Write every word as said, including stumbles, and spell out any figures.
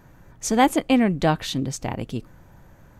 So that's an introduction to static equations.